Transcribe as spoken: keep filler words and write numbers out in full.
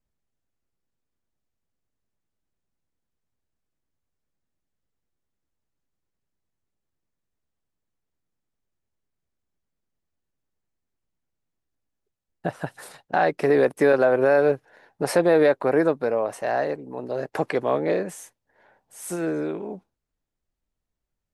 Ay, qué divertido, la verdad. No se me había ocurrido, pero, o sea, el mundo de Pokémon es, es, uh,